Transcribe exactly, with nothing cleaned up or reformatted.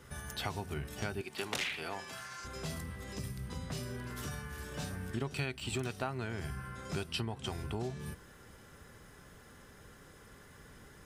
작업을 해야 되기 때문인데요. 이렇게 기존의 땅을 몇 주먹 정도